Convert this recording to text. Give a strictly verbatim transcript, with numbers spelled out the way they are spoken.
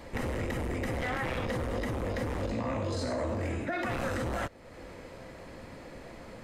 Models are only.